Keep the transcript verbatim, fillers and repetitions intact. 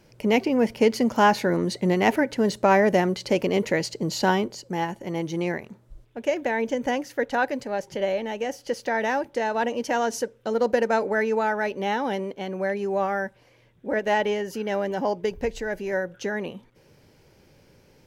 connecting with kids in classrooms in an effort to inspire them to take an interest in science, math, and engineering. Okay, Barrington, thanks for talking to us today. And I guess to start out, uh, why don't you tell us a, a little bit about where you are right now and, and where you are, where that is, you know, in the whole big picture of your journey.